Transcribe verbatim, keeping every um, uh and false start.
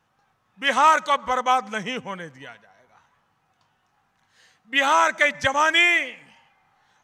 बिहार को बर्बाद नहीं होने दिया जाएगा। बिहार की जवानी